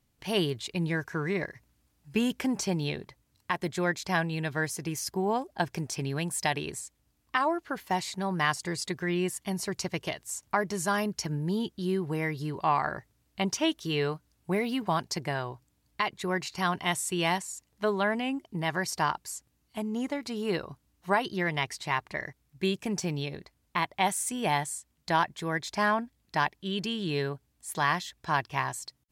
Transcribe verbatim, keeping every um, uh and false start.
page in your career. Be continued at the Georgetown University School of Continuing Studies. Our professional master's degrees and certificates are designed to meet you where you are and take you where you want to go. At Georgetown S C S, the learning never stops, and neither do you. Write your next chapter. Be continued at scs.georgetown.edu slash podcast.